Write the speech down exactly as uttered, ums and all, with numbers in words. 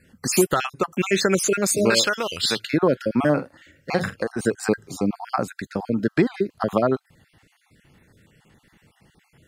סטארט-אפ ניישן עשרים עשרים ושלוש. זה כאילו, אתה אומר, איך, זה נורא, זה פתרון דבילי, אבל